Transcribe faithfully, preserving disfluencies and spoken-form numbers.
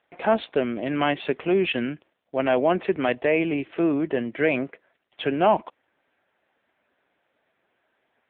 custom in my seclusion, when I wanted my daily food and drink, to knock.